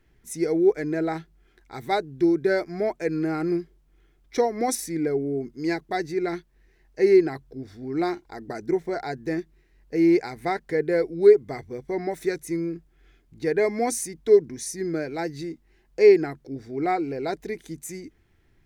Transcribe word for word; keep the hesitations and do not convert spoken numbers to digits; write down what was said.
si ewo ene la, àva do ɖe mɔ enea nu. Tsɔ mɔ si le wò mia kpa dzi la, eye nàku ʋu la agbadroƒe ade, eye àva ke ɖe Woebaʋe ƒe mɔfiati ŋu. Dze ɖe mɔ si to ɖusime la dzi, eye nàku ʋu la le latrikiti